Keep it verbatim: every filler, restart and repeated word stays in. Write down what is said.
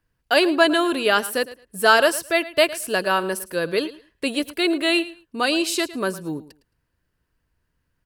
أمۍ بنٲو ریاست زارس پٮ۪ٹھ ٹیکس لگاونَس قٲبل تہٕ یِتھ کٔنۍ گٔیۍ معیشت مضبوٗط۔